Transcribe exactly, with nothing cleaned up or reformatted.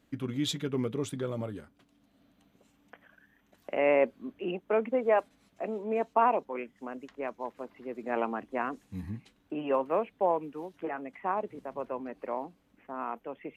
λειτουργήσει και το μετρό στην Καλαμαριά. Ε, πρόκειται για μια πάρα πολύ σημαντική απόφαση για την Καλαμαριά. Mm-hmm. Η οδός Πόντου και ανεξάρτητα από το μετρό, θα το